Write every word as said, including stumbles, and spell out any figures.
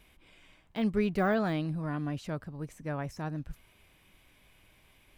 And Brie Darling, who were on my show a couple weeks ago, I saw them perform